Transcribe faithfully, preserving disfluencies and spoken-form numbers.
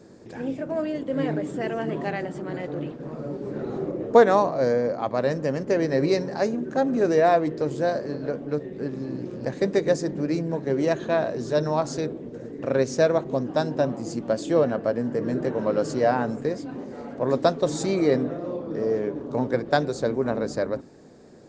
Claro. Ministro, ¿cómo viene el tema de reservas de cara a la Semana de Turismo? Bueno, eh, aparentemente viene bien. Hay un cambio de hábitos. Ya, lo, lo, el, la gente que hace turismo, que viaja, ya no hace reservas con tanta anticipación, aparentemente, como lo hacía antes. Por lo tanto, siguen eh, concretándose algunas reservas.